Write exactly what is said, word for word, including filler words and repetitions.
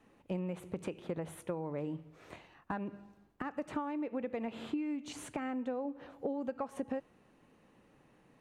in this particular story. Um, at the time, it would have been a huge scandal. All the gossipers